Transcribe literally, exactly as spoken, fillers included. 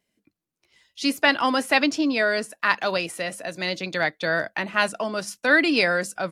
She spent almost seventeen years at Oasis as managing director and has almost thirty years of